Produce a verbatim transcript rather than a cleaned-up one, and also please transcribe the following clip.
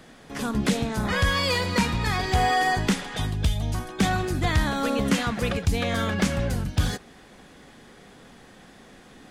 Come down. You make my love come down. Bring it down, bring it down.